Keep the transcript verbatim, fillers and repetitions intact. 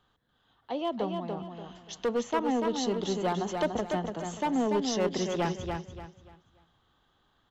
А я думаю, а я думаю что вы самые лучшие друзья, на сто процентов самые лучшие друзья.